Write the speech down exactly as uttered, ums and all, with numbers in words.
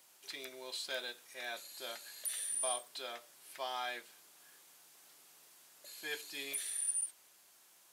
We'll set it at uh, about uh, five fifty.